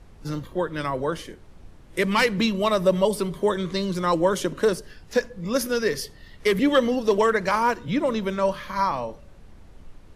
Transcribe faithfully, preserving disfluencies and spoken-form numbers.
is important in our worship. It might be one of the most important things in our worship, because t- listen to this. If you remove the word of God, you don't even know how